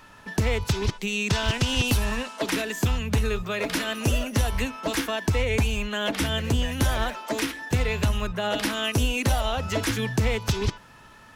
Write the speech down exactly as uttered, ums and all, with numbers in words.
झूठी रानी सुन ओ गल सुन दिल भर जानी जग वफा तेरी नादानी ना कोई तेरे गम दा हानी राज झूठे झूठ